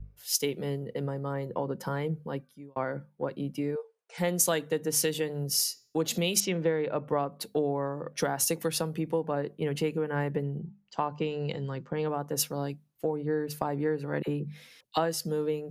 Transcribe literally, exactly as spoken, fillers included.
statement in my mind all the time, like you are what you do. Hence, like the decisions, which may seem very abrupt or drastic for some people, but, you know, Jacob and I have been talking and like praying about this for like four years, five years already. Us moving